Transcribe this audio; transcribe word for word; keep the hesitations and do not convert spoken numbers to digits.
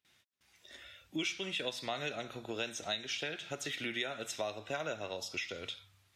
Ursprünglich aus Mangel an Konkurrenz eingestellt, hat sich Lydia als wahre Perle herausgestellt.